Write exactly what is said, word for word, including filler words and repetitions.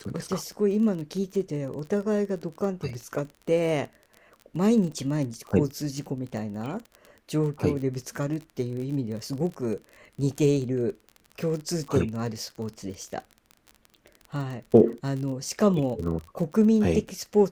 そうですか。私すごい今の聞いてて、お互いがドカンとはい。ぶつかって、毎日毎日はい。交通事故みたいな状はい。況でぶつかるっていう意味ではすごく似ている共通はい。点のあるスポーツでした。はい。お、あの、しかもあの、国民はい。的スポーツ